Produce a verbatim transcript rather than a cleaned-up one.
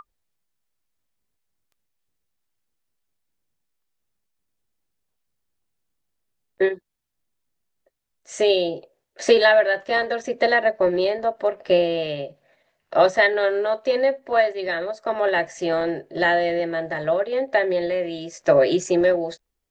Mm, sí, sí, la verdad que Andor sí te la recomiendo porque, o sea, no, no tiene pues, digamos, como la acción, la de The Mandalorian también la he visto y sí me gusta.